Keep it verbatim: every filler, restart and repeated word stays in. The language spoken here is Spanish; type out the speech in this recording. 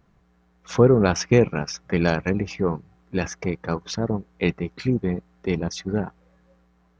Fueron las guerras de religión las que causaron el declive de la ciudad.